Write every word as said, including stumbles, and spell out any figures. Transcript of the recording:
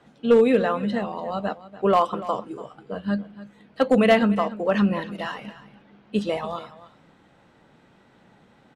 รู้อยู่แล้วไม่ใช่หรอว่าแบบกูรอคำตอบอยู่อะแล้วถ้าถ้ากูไม่ได้คำตอบกูก็ทำงานไม่ได้อะอีกแล้วอะ